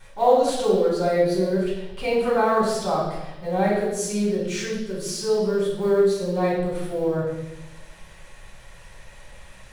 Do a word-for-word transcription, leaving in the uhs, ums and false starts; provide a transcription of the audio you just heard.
All the stores, I observed, came from our stock, and I could see the truth of Silver's words the night before.